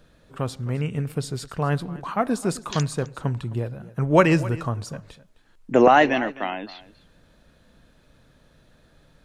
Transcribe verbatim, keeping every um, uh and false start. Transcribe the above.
across many Infosys clients. How does this concept come together? And what is the concept? The Live Enterprise